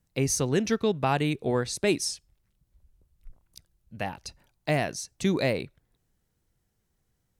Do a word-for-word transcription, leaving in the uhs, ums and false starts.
a cylindrical body or space. That, as, to a.